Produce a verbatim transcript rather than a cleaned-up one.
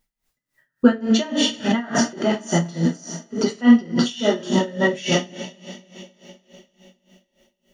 When the judge pronounced the death sentence, the defendant showed no emotion.